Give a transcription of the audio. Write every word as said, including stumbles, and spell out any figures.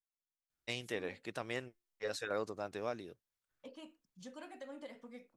e interés, que también puede ser algo totalmente válido. Es que yo creo que tengo interés porque